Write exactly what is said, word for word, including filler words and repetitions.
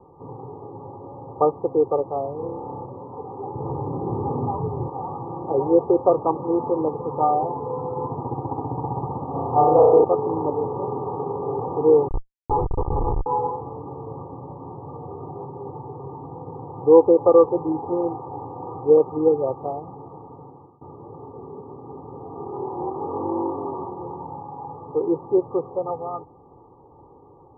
First paper का है, ये पेपर कंप्लीट लग चुका है। अगला पेपर तीन बजे से शुरू, दो पेपरों के बीच में गैप दिया जाता है। तो इसके क्वेश्चनों का